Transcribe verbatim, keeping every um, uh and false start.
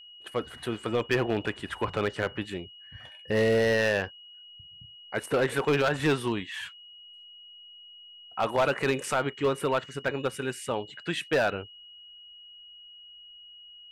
Deixa eu fazer uma pergunta aqui, te cortando aqui rapidinho. É... A gente tá com o Jorge Jesus. Agora que a gente sabe que o Ancelotti vai ser técnico da seleção, o que, que tu espera?